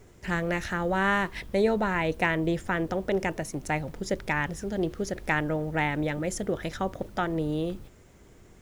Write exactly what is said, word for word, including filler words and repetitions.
ครั้งนะคะว่านโยบายการรีฟันต้องเป็นการตัดสินใจของผู้จัดการซึ่งตอนนี้ผู้จัดการโรงแรมยังไม่สะดวกให้เข้าพบตอนนี้